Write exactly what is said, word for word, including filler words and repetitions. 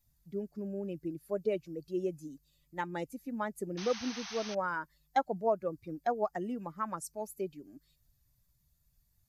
dunkunu ne mpenifo da adwumadie yedi na Maitifi Mantem ne mabunu dodo no a ekobɔ dɔmpem ewo Aliyu Mahama Sports Stadium